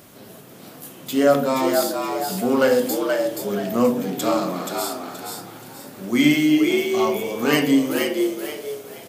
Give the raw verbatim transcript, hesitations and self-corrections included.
Tear gas, bullet will not deter us. We have already